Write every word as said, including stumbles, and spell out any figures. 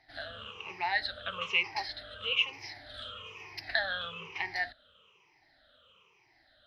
uh, rise of M S A positive patients, um, and that